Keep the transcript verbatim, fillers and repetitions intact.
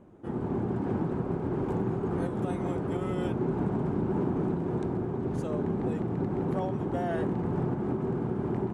Everything went good. So they called me back.